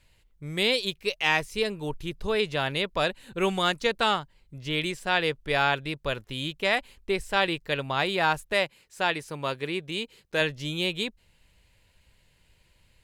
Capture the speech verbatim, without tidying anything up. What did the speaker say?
में इक ऐसी ङूठी थ्होई जाने पर रोमांचत आं जेह्ड़ी साढ़े प्यार दी प्रतीक ऐ ते साढ़ी कड़माई आस्तै साढ़ी समग्गरी दी तरजीहें गी